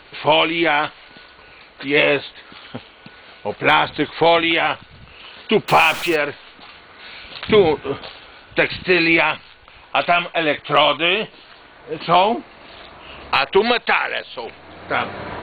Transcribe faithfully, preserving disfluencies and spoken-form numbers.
folia jest, o plastyk, folia, tu papier, tu tekstylia, a tam elektrody są, a tu metale są, tam